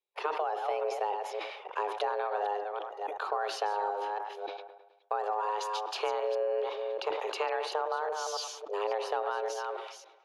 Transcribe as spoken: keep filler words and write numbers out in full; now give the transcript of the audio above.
couple of things that I've done over the, the course of, for the last ten, ten, ten or so months, nine or so months.